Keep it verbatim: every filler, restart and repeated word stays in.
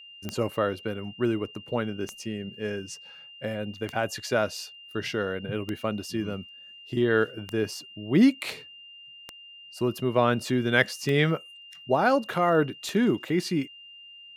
so far has been, and really what the point of this team is. And they've had success for sure, and it'll be fun to see them here this week. So let's move on to the next team. Wild card two. Casey,